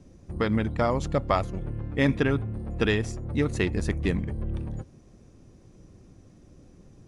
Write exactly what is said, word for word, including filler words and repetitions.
Supermercados Capazo entre el tres y el seis de septiembre.